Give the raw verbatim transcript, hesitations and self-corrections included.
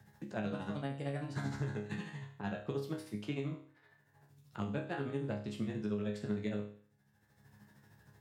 על הקורס מפיקים, הרבה פעמים, ואת תשמעי את זה אולי כשנגיע